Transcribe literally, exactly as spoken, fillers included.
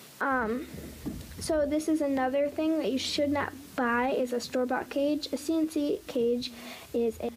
Um, so this is another thing that you should not buy is a store-bought cage. A C N C cage is a